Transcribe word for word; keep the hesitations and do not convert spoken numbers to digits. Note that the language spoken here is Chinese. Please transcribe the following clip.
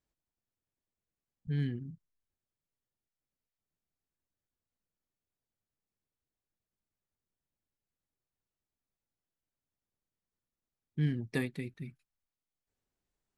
嗯。嗯，对对对。